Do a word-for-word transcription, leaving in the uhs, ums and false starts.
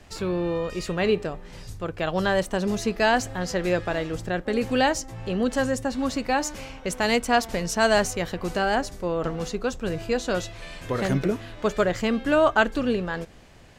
su, y su mérito, porque algunas de estas músicas han servido para ilustrar películas y muchas de estas músicas están hechas, pensadas y ejecutadas por músicos prodigiosos. ¿Por ejemplo? Pues por ejemplo, Arthur Liman.